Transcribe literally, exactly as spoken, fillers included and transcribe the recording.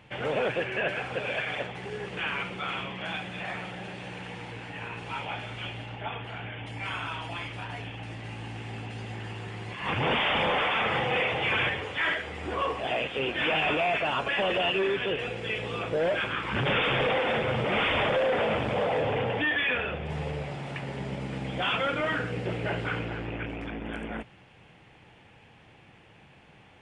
Et bien là, ça n'a pas d'allure, ça. J'en veux deux!